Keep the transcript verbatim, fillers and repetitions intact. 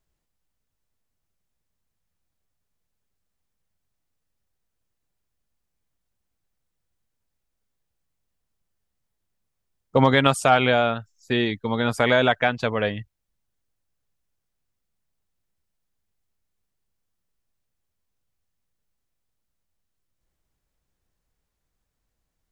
Como que no salga, sí, como que no salga de la cancha por ahí.